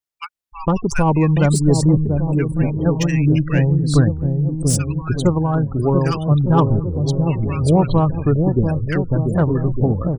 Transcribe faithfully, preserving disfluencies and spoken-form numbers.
Like the problem that we assume that every elderly brings, the civilized world undoubtedly more prosperous today than ever before.